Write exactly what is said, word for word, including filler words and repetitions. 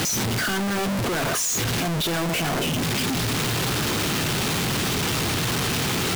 Conrad Brooks, and Joe Kelly.